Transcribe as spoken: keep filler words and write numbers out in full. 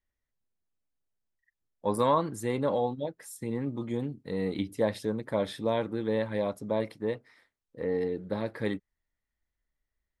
O zaman Zeyne olmak senin bugün e, ihtiyaçlarını karşılardı ve hayatı belki de e, daha kaliteli